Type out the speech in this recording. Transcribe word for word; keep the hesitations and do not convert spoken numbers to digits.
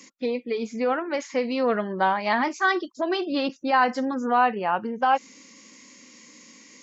keyifle izliyorum ve seviyorum da. Yani hani sanki komediye ihtiyacımız var ya. Biz daha